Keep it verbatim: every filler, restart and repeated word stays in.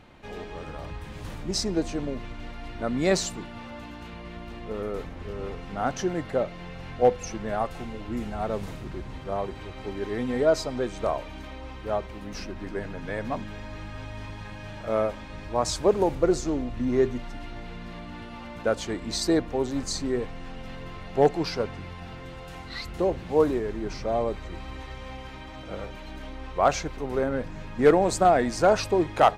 ovoga grada. Mislim da će mu na mjestu e, e, načelnika općine, ako mu vi naravno budete dali to povjerenje, ja sam već dao, ja tu više dileme nemam, e, vas vrlo brzo ubijediti da će iz te pozicije pokušati što bolje rješavati e, vaše probleme, jer on zna i zašto i kako.